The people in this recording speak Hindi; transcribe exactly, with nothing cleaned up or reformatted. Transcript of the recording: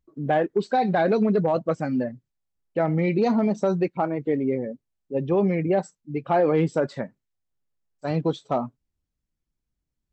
डाय, उसका एक डायलॉग मुझे बहुत पसंद है। क्या मीडिया हमें सच दिखाने के लिए है, या जो मीडिया दिखाए वही सच है? सही कुछ था।